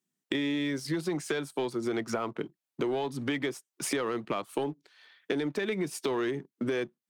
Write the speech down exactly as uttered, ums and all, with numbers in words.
is using Salesforce as an example, the world's biggest C R M platform. And I'm telling a story that